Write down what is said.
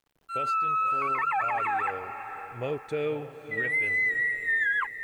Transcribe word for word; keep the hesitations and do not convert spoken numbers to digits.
Bustin' Fur Audio, Moto Rippin'.